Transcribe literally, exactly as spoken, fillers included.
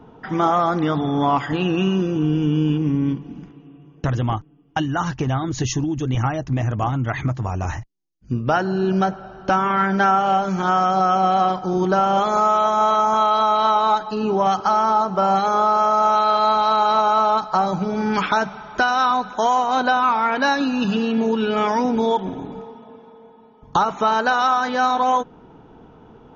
तर्जमा, अल्लाह के नाम से शुरू जो निहायत मेहरबान रहमत वाला है। बल मत्ताना हाउलाई व आबाअहुम हत्ता ताला अलैहिमुल उम्र अफला यरौ